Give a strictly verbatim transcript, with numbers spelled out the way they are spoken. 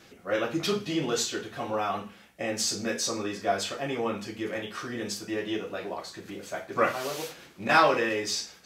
right? Like, it took Dean Lister to come around and submit some of these guys for anyone to give any credence to the idea that leg locks could be effective right. at a high level. Nowadays,